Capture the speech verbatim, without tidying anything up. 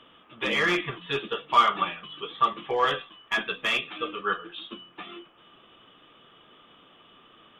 The area consists of farmlands with some forest at the banks of the rivers.